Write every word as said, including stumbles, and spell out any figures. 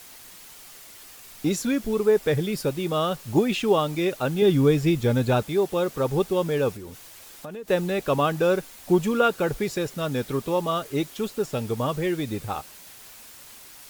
ઈસવી પૂર્વે પહેલી સદીમાં ગુઇશુઆંગે અન્ય યુએઝી જનજાતિઓ પર પ્રભુત્વ મેળવ્યું અને તેમને કમાન્ડર કુજુલા કડફિસેસના નેતૃત્વમાં એક ચુસ્ત સંઘમાં ભેળવી દીધા.